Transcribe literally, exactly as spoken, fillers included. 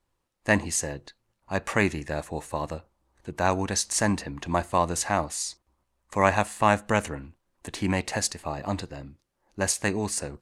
Then he said, I pray thee therefore, Father, that thou wouldest send him to my father's house. For I have five brethren, that he may testify unto them, lest they also